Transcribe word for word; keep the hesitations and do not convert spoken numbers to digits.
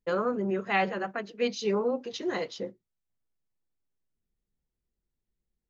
Ano, mil reais já dá para dividir um kitnet.